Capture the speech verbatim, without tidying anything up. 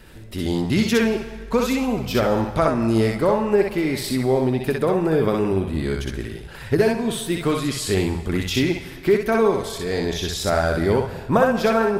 Ti indigeni così nugian panni e gonne che si uomini che donne vanno nudi io giù di lì, ed angusti così semplici che talor se è necessario mangiaran